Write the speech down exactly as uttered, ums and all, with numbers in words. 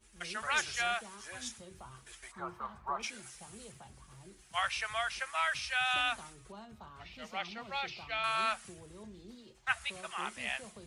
Russia, Russia. This is because of Russia. Marsha, Marsha, Marsha. Russia, Russia, Russia. I mean, come on, man.